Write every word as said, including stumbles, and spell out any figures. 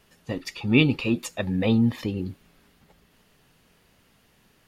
that communicate a main theme.